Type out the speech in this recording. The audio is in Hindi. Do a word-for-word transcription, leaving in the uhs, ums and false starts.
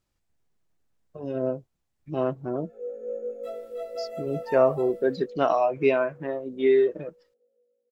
हाँ हाँ हाँ। इसमें क्या होगा, जितना आगे आए हैं ये